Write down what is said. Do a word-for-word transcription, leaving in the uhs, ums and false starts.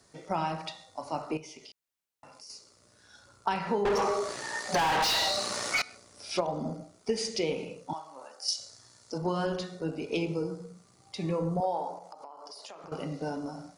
deprived of our basic rights. I hope that from this day onwards, the world will be able to know more about the struggle in Burma